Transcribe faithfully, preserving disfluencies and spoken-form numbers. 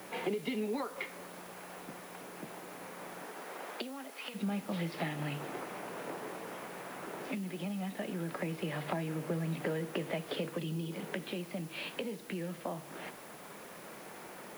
and it didn't work. You wanted to give Michael his family. In the beginning, I thought you were crazy how far you were willing to go to give that kid what he needed. But Jason, it is beautiful.